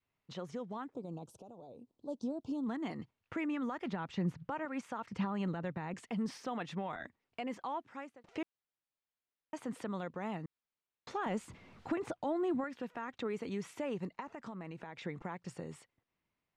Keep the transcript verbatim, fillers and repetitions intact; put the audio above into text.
you'll want for your next getaway, like European linen, premium luggage options, buttery soft Italian leather bags, and so much more. And is all priced at fifty percent less than similar brands. Plus, Quince only works with factories that use safe and ethical manufacturing practices.